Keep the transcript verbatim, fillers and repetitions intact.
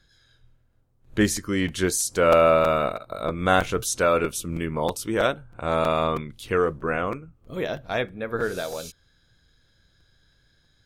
basically just uh, a mashup stout of some new malts we had. Um, Cara Brown. Oh, yeah. I've never heard of that one.